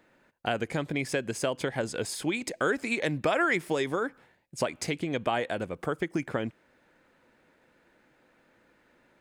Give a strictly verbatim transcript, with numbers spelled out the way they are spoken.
Uh, the company said the seltzer has a sweet, earthy, and buttery flavor. It's like taking a bite out of a perfectly crunchy